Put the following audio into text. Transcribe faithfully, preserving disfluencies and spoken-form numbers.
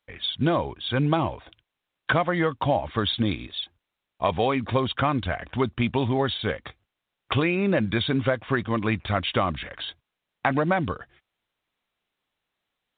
nose, and mouth. Cover your cough or sneeze. Avoid close contact with people who are sick. Clean and disinfect frequently touched objects. And remember,